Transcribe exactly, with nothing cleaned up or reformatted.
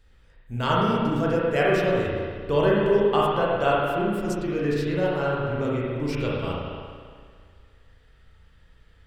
নানি দুহাজার তেরো সালে টরন্টো আফটার ডার্ক ফিল্ম ফেস্টিভ্যালে সেরা নায়ক বিভাগে পুরস্কার পান।